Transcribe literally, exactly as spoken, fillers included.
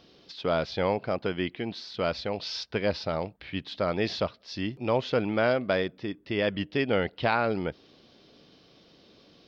situation, quand tu as vécu une situation stressante, puis tu t'en es sorti, non seulement ben, tu es habité d'un calme